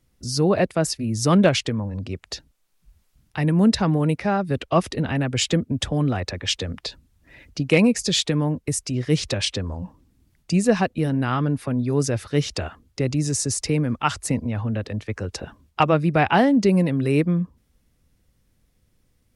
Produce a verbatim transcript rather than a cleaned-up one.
so etwas wie Sonderstimmungen gibt. Eine Mundharmonika wird oft in einer bestimmten Tonleiter gestimmt. Die gängigste Stimmung ist die Richterstimmung. Diese hat ihren Namen von Joseph Richter, der dieses System im achtzehnten Jahrhundert entwickelte. Aber wie bei allen Dingen im Leben